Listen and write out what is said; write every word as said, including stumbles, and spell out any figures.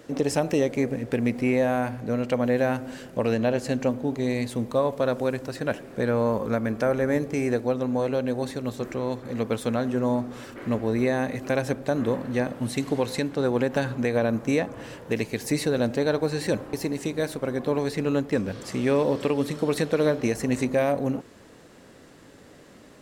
Interesante, ya que permitía de una otra manera ordenar el centro Ancú, que es un caos para poder estacionar, pero lamentablemente y de acuerdo al modelo de negocio, nosotros en lo personal yo no, no podía estar aceptando ya un cinco por ciento de boletas de garantía del ejercicio de la entrega de la concesión. ¿Qué significa eso para que todos los vecinos lo entiendan? Si yo otorgo un cinco por ciento de la garantía, significa un